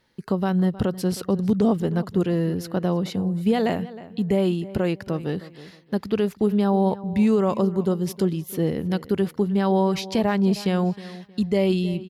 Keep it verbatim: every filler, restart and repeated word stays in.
skomplikowany proces odbudowy, na który składało się wiele idei projektowych, na który wpływ miało Biuro Odbudowy Stolicy, na który wpływ miało ścieranie się idei